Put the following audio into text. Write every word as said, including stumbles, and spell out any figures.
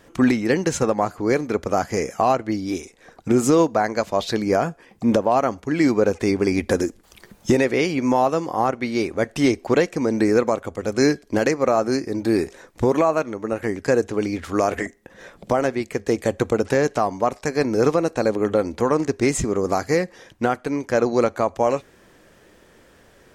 புள்ளி இரண்டு சதமாக உயர்ந்திருப்பதாக RBI reserve bank of Australia இந்த வாரம் புள்ளி விவரத்தை வெளியிட்டது. எனவே இம்மாதம் ஆர்பிஐ வட்டியை குறைக்கும் என்று எதிர்பார்க்கப்பட்டது நடைபெறாது என்று பொருளாதார நிபுணர்கள் கருத்து வெளியிட்டுள்ளார்கள். பணவீக்கத்தை கட்டுப்படுத்த தாம் வர்த்தக நிறுவன தலைவர்களுடன் தொடர்ந்து பேசி வருவதாக நாட்டின் கருவூல காப்பாளர்